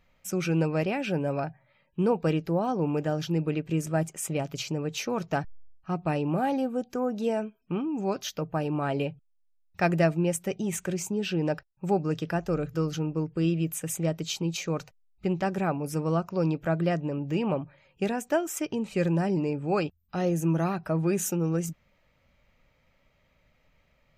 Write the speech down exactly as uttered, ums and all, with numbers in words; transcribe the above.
суженого ряженого, но по ритуалу мы должны были призвать святочного черта, а поймали в итоге... М, вот что поймали. Когда вместо искры снежинок, в облаке которых должен был появиться святочный черт, пентаграмму заволокло непроглядным дымом и раздался инфернальный вой, а из мрака высунулась